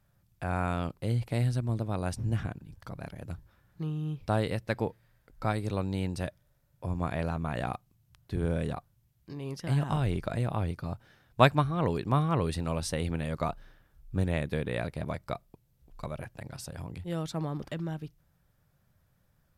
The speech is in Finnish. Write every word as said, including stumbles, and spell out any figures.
Ää, ehkä eihän samalla tavalla edes nähdä niitä kavereita. Niin. Tai että kun kaikilla on niin se oma elämä ja työ ja niin se ei ole aikaa, ei ole aikaa. Vaikka mä, haluin, mä haluaisin olla se ihminen, joka menee töiden jälkeen vaikka kavereiden kanssa johonkin. Joo, sama, mutta en mä vittu.